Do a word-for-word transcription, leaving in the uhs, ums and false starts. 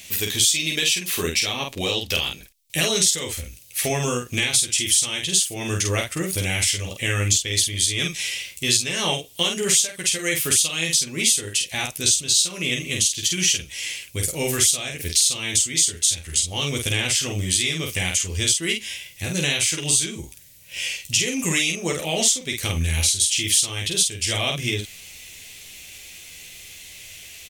The Cassini mission for a job well done. Ellen Stofan, former NASA chief scientist, former director of the National Air and Space Museum, is now Undersecretary for Science and Research at the Smithsonian Institution, with oversight of its science research centers, along with the National Museum of Natural History and the National Zoo. Jim Green would also become NASA's chief scientist, a job he has